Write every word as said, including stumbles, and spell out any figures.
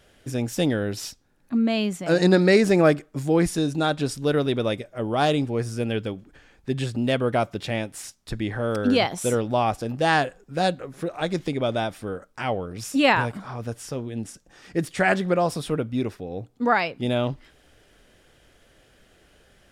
amazing singers. Amazing. Uh, and amazing, like, voices, not just literally, but, like, uh, writing voices in there that, that just never got the chance to be heard. Yes. That are lost. And that, that for, I could think about that for hours. Yeah. Like, oh, that's so... Ins- it's tragic, but also sort of beautiful. Right. You know?